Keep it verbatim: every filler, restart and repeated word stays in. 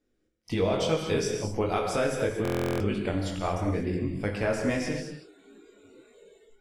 Die Ortschaft ist, obwohl abseits der größeren Durchgangsstraßen gelegen, verkehrsmäßig